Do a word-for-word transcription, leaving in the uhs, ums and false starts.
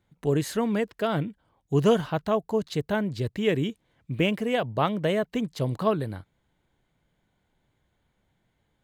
ᱯᱚᱨᱤᱥᱨᱚᱢᱮᱫ ᱠᱟᱱ ᱩᱫᱷᱟᱹᱨ ᱦᱟᱛᱟᱣ ᱠᱚ ᱪᱮᱛᱟᱱ ᱡᱟᱹᱛᱤᱭᱟᱹᱨᱤ ᱵᱮᱝᱠ ᱨᱮᱭᱟᱜ ᱵᱟᱝ ᱫᱟᱭᱟ ᱛᱮᱧ ᱪᱚᱢᱠᱟᱣ ᱞᱮᱱᱟ ᱾